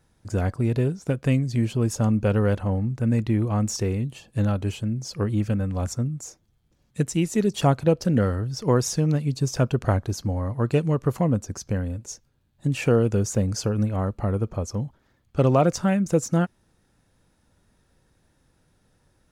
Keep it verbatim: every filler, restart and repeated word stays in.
exactly it is that things usually sound better at home than they do on stage, in auditions, or even in lessons? It's easy to chalk it up to nerves or assume that you just have to practice more or get more performance experience. And sure, those things certainly are part of the puzzle, but a lot of times that's not